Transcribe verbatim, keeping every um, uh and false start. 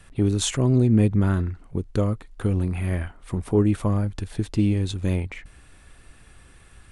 He was a strongly made man with dark curling hair, from forty-five to fifty years of age.